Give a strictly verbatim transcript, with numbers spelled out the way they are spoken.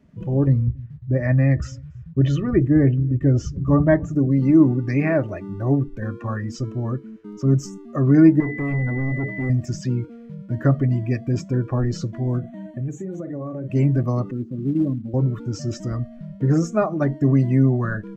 porting the N X, which is really good because going back to the Wii U, they had like no third-party support. So it's a really good thing and a really good feeling to see the company get this third-party support. And it seems like a lot of game developers are really on board with the system because it's not like the Wii U where